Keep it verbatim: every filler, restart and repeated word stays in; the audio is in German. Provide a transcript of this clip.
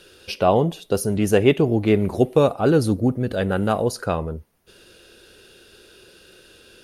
erstaunt, dass in dieser heterogenen Gruppe alle so gut miteinander auskamen.